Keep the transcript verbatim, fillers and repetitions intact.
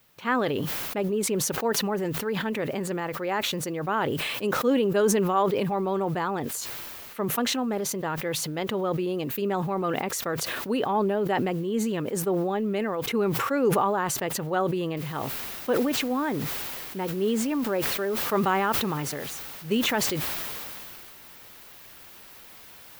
Vitality. Magnesium supports more than three hundred enzymatic reactions in your body, including those involved in hormonal balance. From functional medicine doctors to mental well-being and female hormone experts, we all know that magnesium is the one mineral to improve all aspects of well-being and health. But which one? Magnesium Breakthrough from Bioptimizers, the trusted